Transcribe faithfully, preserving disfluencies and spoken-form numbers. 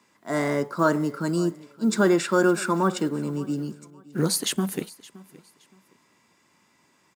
کار میکنید این چالش ها رو شما چگونه میبینید؟ راستش من فکر